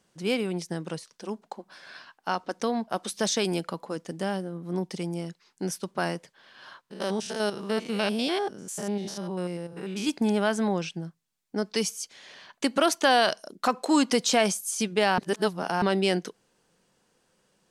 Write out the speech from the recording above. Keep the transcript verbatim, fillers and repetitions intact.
дверью, не знаю, бросил трубку, а потом опустошение какое-то, да, внутреннее наступает. Потому что в этой войне самим собой победить невозможно. Ну, то есть ты просто какую-то часть себя в момент